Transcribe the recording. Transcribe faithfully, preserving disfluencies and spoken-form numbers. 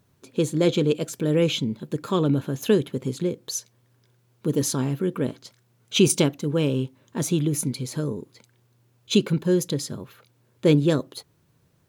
his leisurely exploration of the column of her throat with his lips. With a sigh of regret, she stepped away as he loosened his hold. She composed herself, then yelped,